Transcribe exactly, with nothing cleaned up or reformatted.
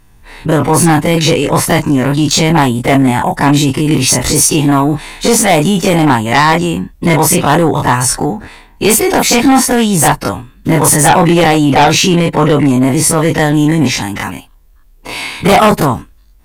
Byl poznatek, že i ostatní rodiče mají temné okamžiky, když se přistihnou, že své dítě nemají rádi, nebo si kladou otázku, jestli to všechno stojí za to, nebo se zaobírají dalšími podobně nevyslovitelnými myšlenkami. Jde o to,